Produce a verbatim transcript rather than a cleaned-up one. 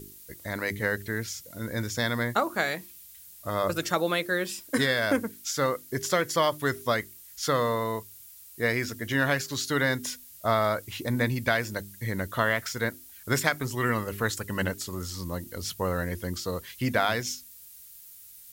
like, anime characters in, in this anime. Okay. Uh, the troublemakers. Yeah. So it starts off with like, so yeah, he's like a junior high school student, uh, he, and then he dies in a in a car accident. This happens literally in the first like a minute, so this isn't like a spoiler or anything. So he dies,